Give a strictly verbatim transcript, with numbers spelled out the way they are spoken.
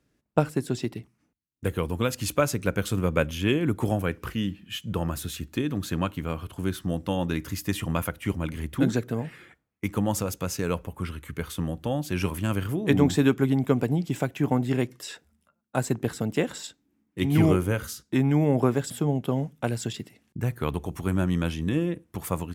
par cette société. D'accord, donc là, ce qui se passe, c'est que la personne va badger, le courant va être pris dans ma société, donc c'est moi qui va retrouver ce montant d'électricité sur ma facture malgré tout. Exactement. Et comment ça va se passer alors pour que je récupère ce montant? C'est je reviens vers vous? Et ou... donc, c'est de plugin company qui facture en direct à cette personne tierce. Et qui nous, reverse? Et nous, on reverse ce montant à la société. D'accord, donc on pourrait même imaginer, pour favoriser